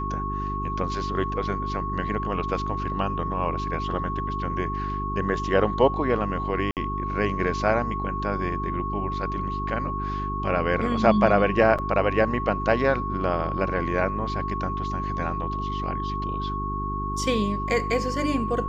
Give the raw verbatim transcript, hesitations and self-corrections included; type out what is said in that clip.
Entonces, ahorita, o sea, o sea, me imagino que me lo estás confirmando, ¿no? Ahora sería solamente cuestión de, de investigar un poco y a lo mejor y reingresar a mi cuenta de, de Grupo Bursátil Mexicano para ver, uh-huh. o sea, para ver ya, para ver ya en mi pantalla la, la realidad, ¿no? O sea, qué tanto están generando otros usuarios y todo eso. Sí, eso sería importante.